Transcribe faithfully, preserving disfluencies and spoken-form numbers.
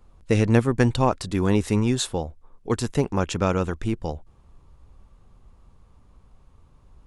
They had never been taught to do anything useful or to think much about other people.